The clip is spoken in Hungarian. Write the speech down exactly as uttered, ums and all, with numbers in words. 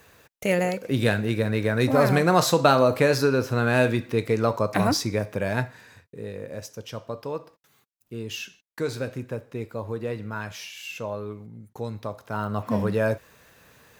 Tényleg? Igen, igen, igen. Itt wow. Az még nem a szobával kezdődött, hanem elvitték egy lakatlan Aha. szigetre ezt a csapatot, és közvetítették, ahogy egymással kontaktálnak, hmm. ahogy el...